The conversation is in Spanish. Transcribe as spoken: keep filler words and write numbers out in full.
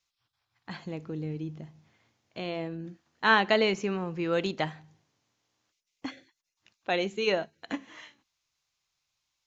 Ah, la culebrita. Em, ah, acá le decimos viborita. Parecido.